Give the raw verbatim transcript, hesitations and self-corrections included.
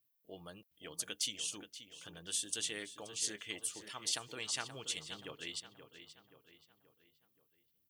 我们有这个技术，可能就是这些公司可以出他们相对一下目前已经有的一些。